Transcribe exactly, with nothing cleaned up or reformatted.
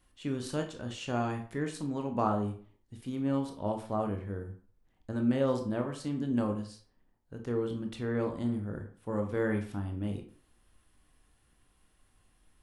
She was such a shy, fearsome little body, the females all flouted her, and the males never seemed to notice that there was material in her for a very fine mate.